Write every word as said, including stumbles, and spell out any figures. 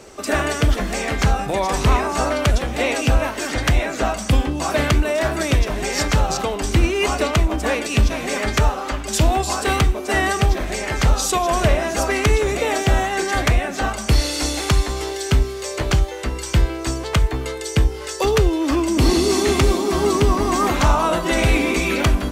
Time. Put your hands up. Boy, put your hands up. Put your hands up. Put your hands up. Food, family, friends. It's gonna lead the way. Put your hands up. Toast to them. So let's begin. Put your hands up. Ooh, holiday.